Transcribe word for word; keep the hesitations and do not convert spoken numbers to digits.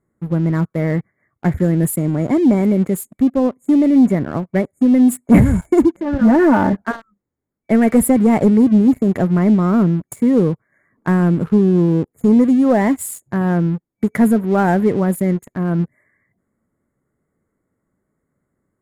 women out there are feeling the same way, and men, and just people, human in general, right? Humans in general. Yeah. Um, and like I said, yeah, it made me think of my mom too, um, who came to the U S um, because of love. It wasn't, um,